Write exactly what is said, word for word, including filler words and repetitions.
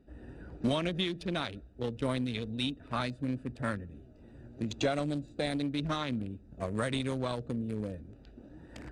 One of you tonight will join the elite Heisman fraternity. These gentlemen standing behind me are ready to welcome you in.